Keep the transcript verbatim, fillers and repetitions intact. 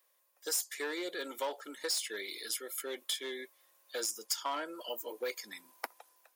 This period in Vulcan history is referred to as the Time of Awakening.